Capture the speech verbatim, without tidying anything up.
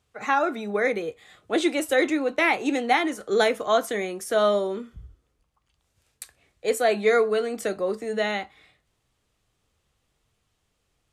however you word it. Once you get surgery with that, even that is life altering. So it's like you're willing to go through that